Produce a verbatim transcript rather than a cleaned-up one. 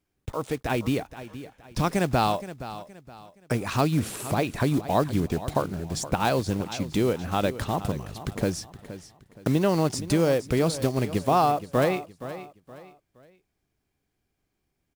perfect idea. Talking about like how you fight, how you argue with your partner, the styles in which you do it, and how to compromise. Because, I mean, no one wants to do it, but you also don't want to give up, right?